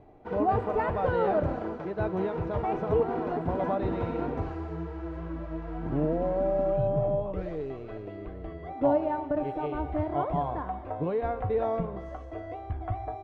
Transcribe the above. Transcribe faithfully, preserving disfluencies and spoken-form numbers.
Boleh balapan ya. Kita goyang sama-sama malam hari ini. Wow. Goyang bersama Verosta. Goyang Dior